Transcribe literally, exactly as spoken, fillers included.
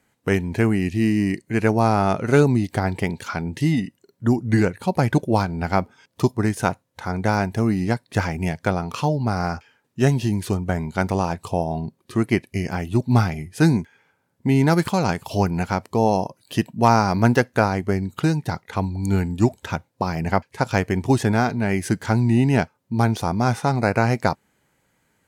เป็นเทคโนโลยีที่เรียกได้ว่าเริ่มมีการแข่งขันที่ดุเดือดเข้าไปทุกวันนะครับทุกบริษัททางด้านเทคโนโลยียักษ์ใหญ่เนี่ยกำลังเข้ามาแย่งชิงส่วนแบ่งการตลาดของธุรกิจ เอ ไอ ยุคใหม่ซึ่งมีนักวิเคราะห์หลายคนนะครับก็คิดว่ามันจะกลายเป็นเครื่องจักรทำเงินยุคถัดไปนะครับถ้าใครเป็นผู้ชนะในศึกครั้งนี้เนี่ยมันสามารถสร้างรายได้ให้กับ